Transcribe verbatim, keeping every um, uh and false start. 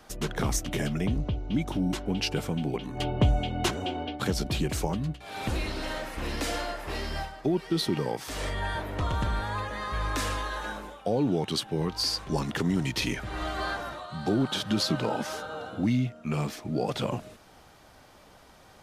mit Carsten Kämling, Miku und Stefan Boden. Präsentiert von Boot Düsseldorf. All Water Sports, One Community. Boot Düsseldorf. We love water.